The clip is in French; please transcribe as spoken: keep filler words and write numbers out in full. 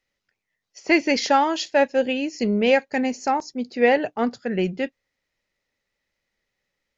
Ces échanges favorisent une meilleure connaissance mutuelle entre les deux.